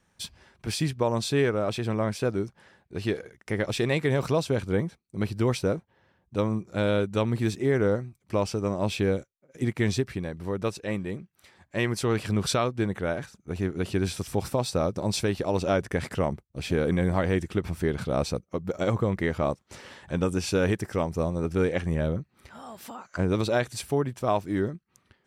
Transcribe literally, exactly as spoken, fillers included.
precies balanceren als je zo'n lange set doet. Dat je, kijk, als je in één keer een heel glas wegdrinkt, omdat je dorst hebt, dan, uh, dan moet je dus eerder plassen dan als je iedere keer een zipje neemt. Bijvoorbeeld, dat is één ding. En je moet zorgen dat je genoeg zout binnenkrijgt. Dat je, dat je dus dat vocht vasthoudt. Anders zweet je alles uit en krijg je kramp. Als je in een hete club van veertig graden staat. Ook al een keer gehad. En dat is uh, hittekramp dan. En dat wil je echt niet hebben. Oh, fuck. En dat was eigenlijk dus voor die twaalf uur.